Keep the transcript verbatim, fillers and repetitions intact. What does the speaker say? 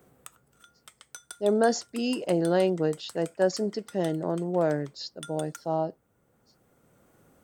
There must be a language that doesn't depend on words, the boy thought.